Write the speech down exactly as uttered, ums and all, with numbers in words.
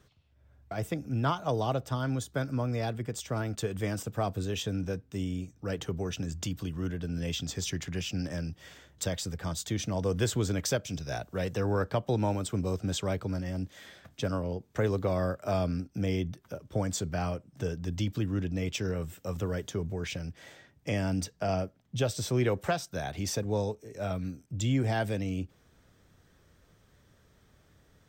I think not a lot of time was spent among the advocates trying to advance the proposition that the right to abortion is deeply rooted in the nation's history, tradition, and text of the Constitution, although this was an exception to that, right? There were a couple of moments when both Miz Reichelman and General Prelogar um, made uh, points about the, the deeply rooted nature of, of the right to abortion. And uh, Justice Alito pressed that. He said, well, um, do you have any